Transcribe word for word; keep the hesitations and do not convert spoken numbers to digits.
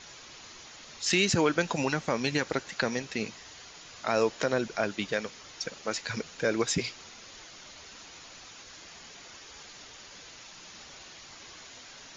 Sí, se vuelven como una familia prácticamente. Y adoptan al, al villano. O sea, básicamente algo así.